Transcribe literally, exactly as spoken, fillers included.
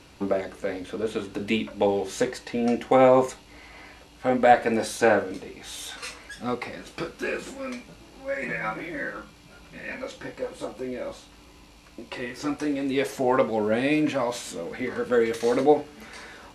back thing. So this is the Deep Bowl sixteen twelve from back in the seventies. Okay, let's put this one way down here and let's pick up something else. Okay, something in the affordable range also here, very affordable.